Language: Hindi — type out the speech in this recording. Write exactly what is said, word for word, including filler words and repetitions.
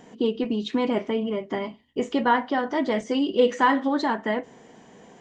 के के बीच में रहता ही रहता है। इसके बाद क्या होता है, जैसे ही एक साल हो जाता है